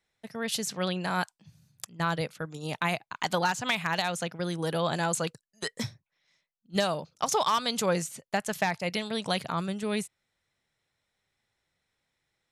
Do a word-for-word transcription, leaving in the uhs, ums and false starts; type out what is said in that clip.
licorice is really not not it for me. I, I the last time I had it, I was like really little, and I was like, ugh. No. Also, Almond Joys. That's a fact. I didn't really like Almond Joys.